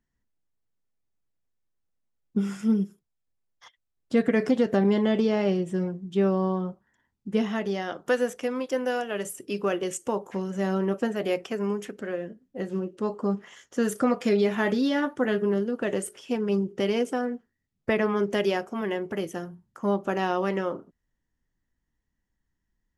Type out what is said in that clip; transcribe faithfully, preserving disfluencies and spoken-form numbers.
Yo creo que yo también haría eso. Yo viajaría, pues es que un millón de dólares igual es poco, o sea, uno pensaría que es mucho, pero es muy poco. Entonces, como que viajaría por algunos lugares que me interesan, pero montaría como una empresa, como para, bueno,